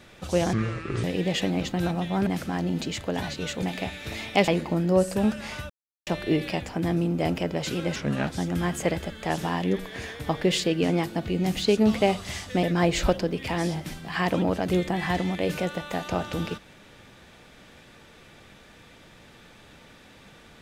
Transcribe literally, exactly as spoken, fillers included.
Olyan édesanyja és nagymama van, nek már nincs iskolás és óneke. Elsőjük gondoltunk, csak őket, hanem minden kedves édesanyját, nagymamát szeretettel várjuk a községi anyáknapi ünnepségünkre, mely május hatodikán három óra, délután három órai kezdettel tartunk itt.